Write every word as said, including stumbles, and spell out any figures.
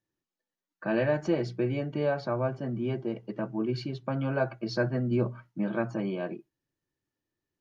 Kaleratze espedientea zabaltzen diete eta polizia espainolak esaten dio migratzaileari.